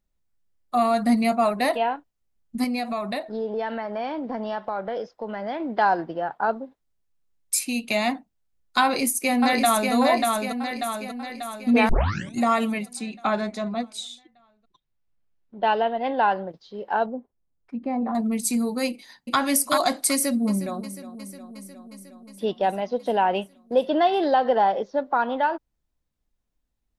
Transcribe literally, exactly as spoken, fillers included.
और धनिया पाउडर। क्या? धनिया पाउडर। ये लिया मैंने धनिया पाउडर, इसको मैंने डाल दिया। अब ठीक है। अब इसके अब अंदर इसके डाल दो अंदर डाल दो इसके अंदर डाल दो क्या? मिर्च, लाल मिर्ची आधा चम्मच। डाला मैंने लाल मिर्ची। अब ठीक है, लाल मिर्ची हो गई। अब इसको अच्छे से भून लो। ठीक है, मैं इसको चला रही, लेकिन ना ये लग रहा है, इसमें पानी डाल।